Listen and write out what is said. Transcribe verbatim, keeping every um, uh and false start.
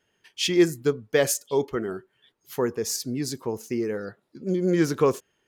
She is the best opener for this musical theater, musical